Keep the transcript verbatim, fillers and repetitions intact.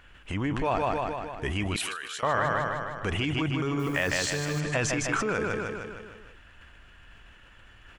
He replied that he was very sorry, but he would move as soon as he could.